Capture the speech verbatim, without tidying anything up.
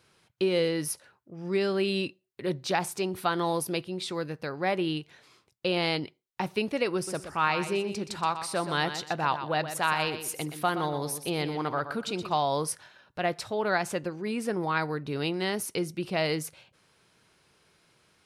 is really adjusting funnels, making sure that they're ready. And I think that it was, it was surprising, surprising to, to talk, talk so much about, about websites and funnels in one of our coaching, coaching calls. But I told her, I said, the reason why we're doing this is because